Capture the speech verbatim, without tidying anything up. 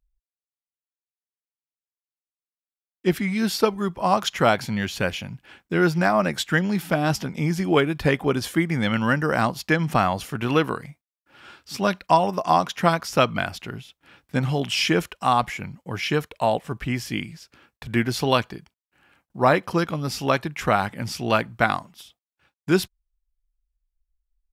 If you use subgroup aux tracks in your session, there is now an extremely fast and easy way to take what is feeding them and render out stem files for delivery. Select all of the aux track submasters, then hold Shift Option or Shift Alt for P Cs to do to selected. Right-click on the selected track and select Bounce. This